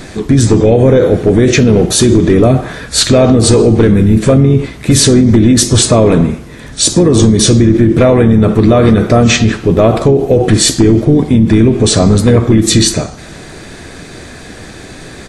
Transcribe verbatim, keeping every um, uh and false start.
Dopis dogovore o povečanem obsegu dela skladno z obremenitvami, ki so jim bili izpostavljeni. Sporazumi so bili pripravljeni na podlagi natančnih podatkov o prispevku in delu posameznega policista.